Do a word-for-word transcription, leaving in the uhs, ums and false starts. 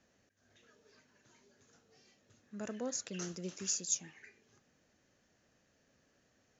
барбоскины две тысячи